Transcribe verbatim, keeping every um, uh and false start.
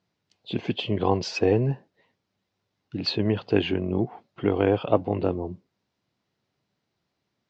Ce fut une grande scène, ils se mirent à genoux, pleurèrent abondamment.